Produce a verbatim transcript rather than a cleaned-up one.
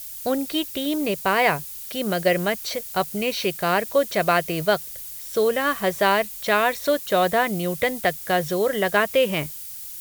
उनकी टीम ने पाया, कि मगरमच्छ अपने शिकार को चबाते वक़्त, सोलह हज़ार चार सौ चौदह न्यूटन तक का ज़ोर लगाते हैं.